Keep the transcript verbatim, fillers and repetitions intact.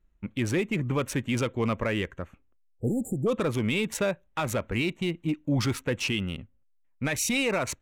из этих двадцати законопроектов. Речь идет, разумеется, о запрете и ужесточении. На сей раз